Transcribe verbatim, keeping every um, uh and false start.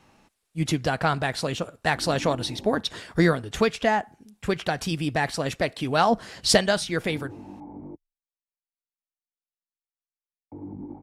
YouTube.com backslash backslash Odyssey Sports, or you're on the Twitch chat, twitch.tv backslash BetQL. Send us your favorite